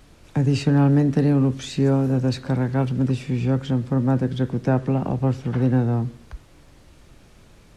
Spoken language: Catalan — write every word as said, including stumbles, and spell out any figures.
Addicionalment, teniu l'opció de descarregar els mateixos jocs en format executable al vostre ordinador.